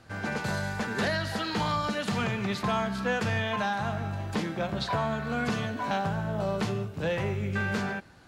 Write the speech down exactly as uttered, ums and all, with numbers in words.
Lesson one is when you start stepping out, you gotta start learning how to pay.